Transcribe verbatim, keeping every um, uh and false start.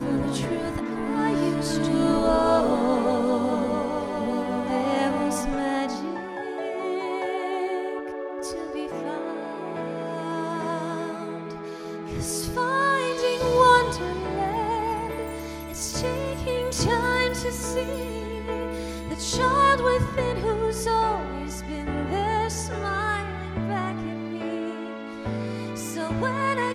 for the truth I used to own. There was magic to be found. 'Cause finding wonderland is taking time to see the child within who's always been there, smiling back at me. So when I